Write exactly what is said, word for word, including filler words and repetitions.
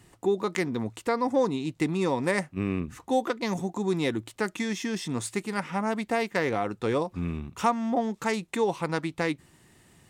福岡県でも北の方に行ってみようね、うん、福岡県北部にある北九州市の素敵な花火大会があるとよ、うん、関門海峡花火大会